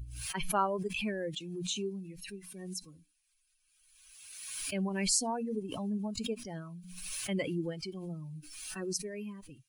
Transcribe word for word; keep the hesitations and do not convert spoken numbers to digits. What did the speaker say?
I followed the carriage in which you and your three friends were. And when I saw you were the only one to get down, and that you went it alone, I was very happy.